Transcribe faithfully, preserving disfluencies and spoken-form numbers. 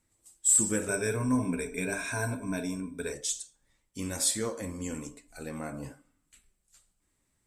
Su verdadero nombre era Hanne Marie Brecht, y nació en Múnich, Alemania.